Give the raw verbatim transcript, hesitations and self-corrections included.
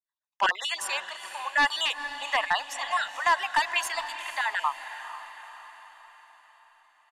பள்ளியில் சேர்க்கிறதுக்கு முன்னாடியே இந்த ரைம்ஸ் எல்லாம் அவ்வளவு கைபேசியில கத்துக்கிட்டானா?